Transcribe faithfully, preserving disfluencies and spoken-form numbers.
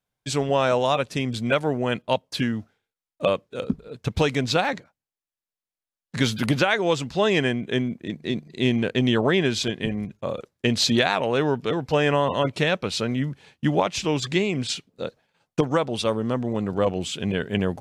reason why a lot of teams never went up to uh, uh, to play Gonzaga, because the Gonzaga wasn't playing in in in in, in the arenas in in, uh, in Seattle. They were they were playing on, on campus, and you you watch those games. Uh, the Rebels, I remember when the Rebels in their in their